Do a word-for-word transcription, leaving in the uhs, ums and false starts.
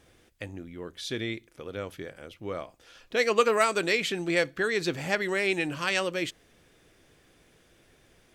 and New York City, Philadelphia as well. Take a look around the nation. We have periods of heavy rain and high elevation.